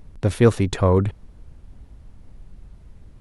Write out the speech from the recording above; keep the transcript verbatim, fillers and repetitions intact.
The filthy toad.